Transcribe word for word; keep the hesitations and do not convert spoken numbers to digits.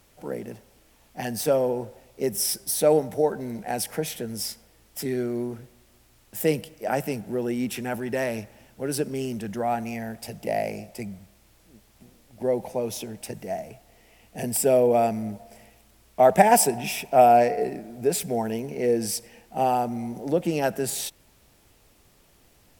separated. And so it's so important as Christians to think, I think really each and every day, what does it mean to draw near today, to grow closer today? And so um, our passage uh, this morning is um, looking at this